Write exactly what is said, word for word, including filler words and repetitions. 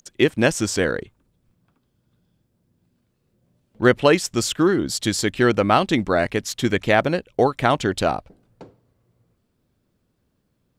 if necessary. Replace the screws to secure the mounting brackets to the cabinet or countertop.